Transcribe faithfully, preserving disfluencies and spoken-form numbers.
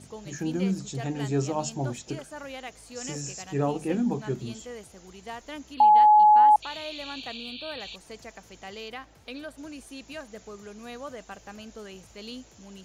düşündüğümüz için henüz yazı asmamıştık. Siz kiralık eve mi bakıyordunuz? Para el levantamiento de la cosecha cafetalera en los municipios de Pueblo Nuevo, departamento de Estelí, municipio